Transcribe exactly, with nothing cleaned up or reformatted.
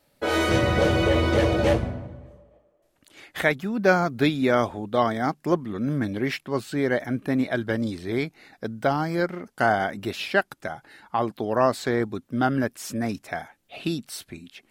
خيودة ضية هودايا طلبلن من رشت وزير أنتوني ألبانيزي الداير قا جشقتا على طوراسة بتمملة سنيتا هيت سبيتش